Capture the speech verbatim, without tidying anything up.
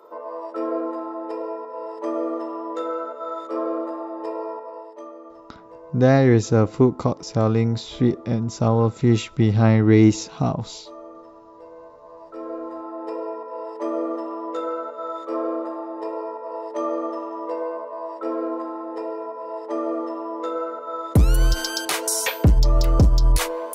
There IS A Food Court Selling Sweet and Sour Fish behind Ray's House.